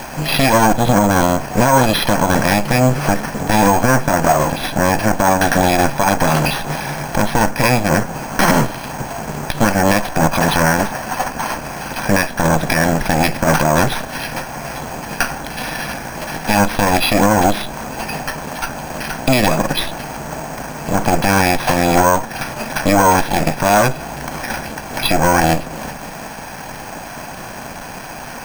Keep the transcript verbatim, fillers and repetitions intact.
she uh, doesn't want to not only stick with acting, but they owe her five dollars, right? Her father's made her five dollars. Before paying her, when her next bill comes around, her next bill is again for eighty-five dollars. And so she owes eight dollars. What they're doing is saying you owe, you owe us eighty-five, she owe